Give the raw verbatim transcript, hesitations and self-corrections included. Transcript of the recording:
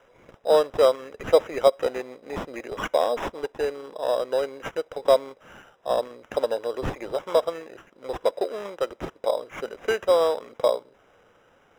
Und ähm, ich hoffe, ihr habt an den nächsten Videos Spaß. Mit dem äh, neuen Schnittprogramm ähm, kann man auch noch lustige Sachen machen. Ich muss mal gucken, da gibt es ein paar schöne Filter und ein paar